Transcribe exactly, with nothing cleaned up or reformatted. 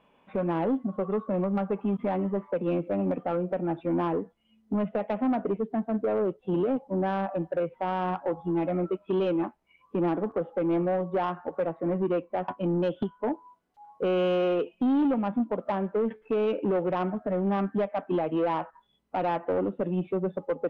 Nosotros tenemos más de quince años de experiencia en el mercado internacional. Nuestra casa matriz está en Santiago de Chile, es una empresa originariamente chilena. Sin embargo, pues tenemos ya operaciones directas en México. Eh, y lo más importante es que logramos tener una amplia capilaridad para todos los servicios de soporte